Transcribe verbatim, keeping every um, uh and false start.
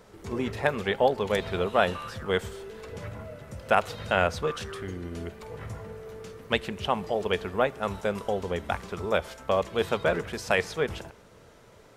lead Henry all the way to the right with that uh, switch to make him jump all the way to the right and then all the way back to the left, but with a very precise switch